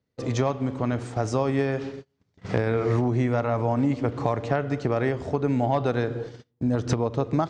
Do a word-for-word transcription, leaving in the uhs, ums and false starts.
ایجاد میکنه فضای روحی و روانی و کارکردی که برای خود ماها داره این ارتباطات